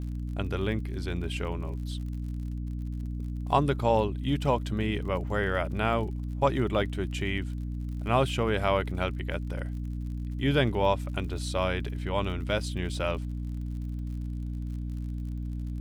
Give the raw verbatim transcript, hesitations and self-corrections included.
and the link is in the show notes. On the call, you talk to me about where you're at now, what you would like to achieve, and I'll show you how I can help you get there. You then go off and decide if you want to invest in yourself